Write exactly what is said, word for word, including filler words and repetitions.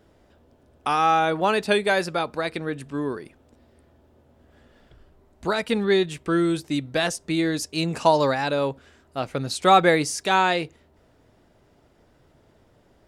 I want to tell you guys about Breckenridge Brewery. Breckenridge brews the best beers in Colorado, uh, from the Strawberry Sky